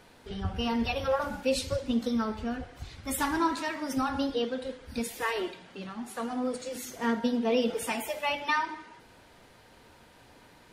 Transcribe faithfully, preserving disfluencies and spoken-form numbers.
Okay, I'm getting a lot of wishful thinking out here. There's someone out here who's not being able to decide, you know, someone who's just uh, being very indecisive right now.